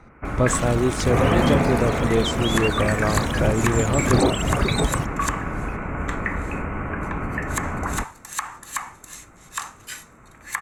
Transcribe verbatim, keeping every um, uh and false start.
با سرویس شدن جنگ داخلی سوریه بحران درگیری ها گذارد.